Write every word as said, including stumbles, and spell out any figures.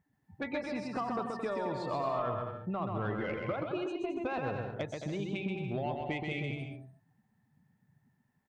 Because his combat skills are not very good, but he's a bit better at sneaking, lockpicking,